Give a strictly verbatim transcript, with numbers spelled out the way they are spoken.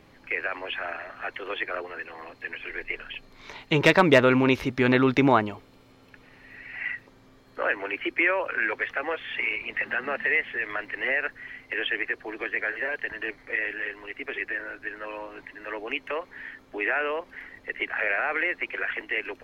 que damos a, a todos y cada uno de, no, de nuestros vecinos. ¿En qué ha cambiado el municipio en el último año? No, el municipio lo que estamos eh, intentando hacer es eh, mantener esos servicios públicos de calidad, tener el, el, el municipio sigue teniendo, teniendo, teniéndolo bonito, cuidado, es decir, agradable, es decir, que la gente lo